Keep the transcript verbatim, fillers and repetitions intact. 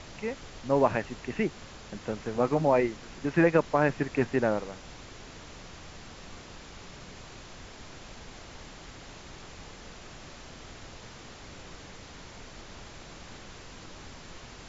que no vas a decir que sí. Entonces va como ahí. Yo sería capaz de decir que sí, la verdad.